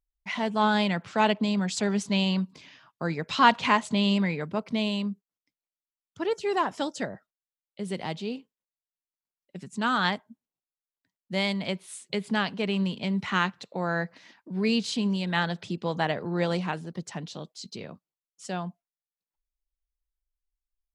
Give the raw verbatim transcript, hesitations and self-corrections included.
headline or product name or service name or your podcast name or your book name, put it through that filter. Is it edgy? If it's not, then it's it's not getting the impact or reaching the amount of people that it really has the potential to do. So